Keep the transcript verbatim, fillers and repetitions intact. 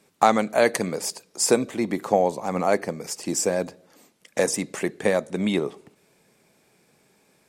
"I'm an alchemist, simply because I'm an alchemist," he said, as he prepared the meal.